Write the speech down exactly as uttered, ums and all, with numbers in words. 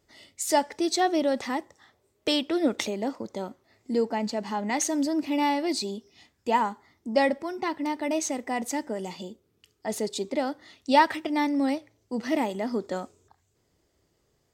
सक्तीच्या विरोधात पेटून उठलेलं होतं. लोकांच्या भावना समजून घेण्याऐवजी त्या दडपून टाकण्याकडे सरकारचा कल आहे, असं चित्र या घटनांमुळे उभं राहिलं होतं.